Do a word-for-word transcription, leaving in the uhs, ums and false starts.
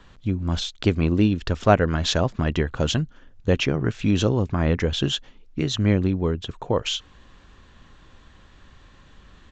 You must give me leave to flatter myself, my dear cousin, that your refusal of my addresses is merely words of course.